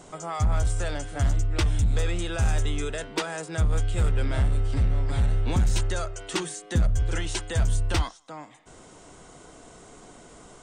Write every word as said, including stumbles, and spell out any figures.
I call her stealing, fam. Baby, he lied to you, that boy has never killed a man. One step, two step, three step, stomp.